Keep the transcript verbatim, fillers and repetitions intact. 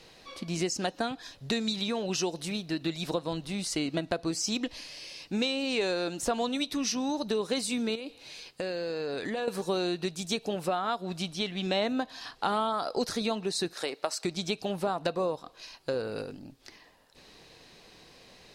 Tu disais ce matin, deux millions aujourd'hui de, de livres vendus, c'est même pas possible. Mais euh, ça m'ennuie toujours de résumer euh, l'œuvre de Didier Convard ou Didier lui-même à, au Triangle secret. Parce que Didier Convard, d'abord... Euh,